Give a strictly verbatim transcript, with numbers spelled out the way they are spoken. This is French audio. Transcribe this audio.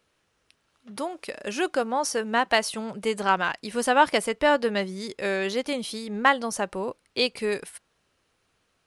Donc, je commence ma passion des dramas. Il faut savoir qu'à cette période de ma vie, euh, j'étais une fille mal dans sa peau et que